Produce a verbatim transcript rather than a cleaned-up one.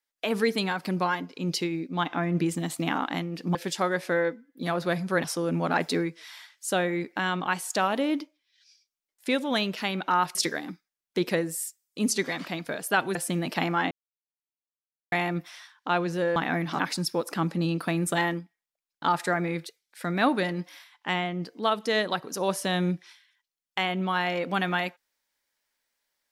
everything I've combined into my own business now. And my photographer, you know, I was working for an hustle in what I do. So um, I started, Feel the Lean came after Instagram because Instagram came first. That was the thing that came. I, I was a, my own action sports company in Queensland after I moved from Melbourne and loved it. Like, it was awesome. And my one of my